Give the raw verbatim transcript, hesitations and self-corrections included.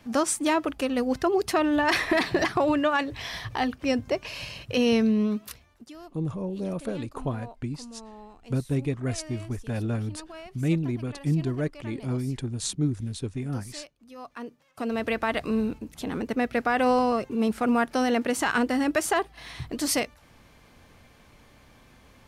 dos ya porque le gustó mucho la, la uno al, al cliente. Eh, On the whole, they are fairly quiet beasts, but they get restive with their loads, mainly but indirectly owing to the smoothness of the ice. Yo cuando me preparo, generalmente me preparo, me informo harto de la empresa antes de empezar. Entonces,